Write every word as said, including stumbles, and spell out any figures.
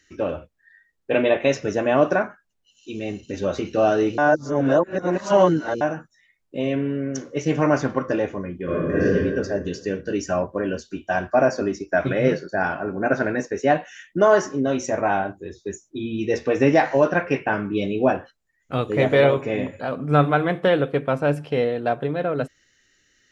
y todo. Pero mira que después llamé a otra y me empezó así toda de, ah, ¿dónde, dónde son? Eh, esa información por teléfono y yo, o sea, yo estoy autorizado por el hospital para solicitarle eso, o sea, alguna razón en especial, no es, no, y cerrada, entonces, pues, y después de ella, otra que también igual. Ok, pero que... normalmente lo que pasa es que la primera o la